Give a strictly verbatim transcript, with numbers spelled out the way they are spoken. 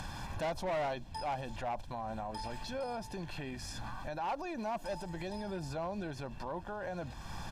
That's why I, I had dropped mine. I was like, just in case. And oddly enough, at the beginning of the zone, there's a broker and a